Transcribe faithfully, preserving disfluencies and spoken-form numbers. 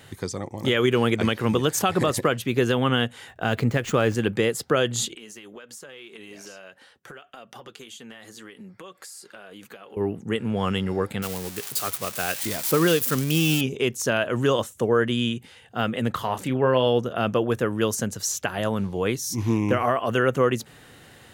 because I don't want to. Yeah, we don't want to get the I, microphone, but let's talk about Sprudge because I want to uh, contextualize it a bit. Sprudge is a website. It is yes. a, a publication that has written books. Uh, you've got or written one, and you're working on one. We'll get to talk about that. Yeah. But really, for me, it's uh, a real authority um, in the coffee world, uh, but with a real sense of style and voice. Mm-hmm. There are other authorities.